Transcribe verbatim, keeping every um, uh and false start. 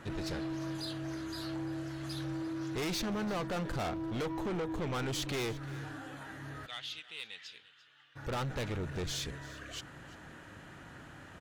যেতে চায়। এই সামান্য আকাঙ্ক্ষা লক্ষ লক্ষ মানুষকে কাশীতে এনেছে প্রাণত্যাগের উদ্দেশ্যে।